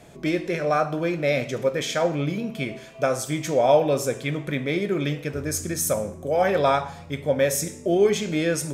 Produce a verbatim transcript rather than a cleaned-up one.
Peter lá do Ei Nerd. Eu vou deixar o link das videoaulas aqui no primeiro link da descrição. Corre lá e comece hoje mesmo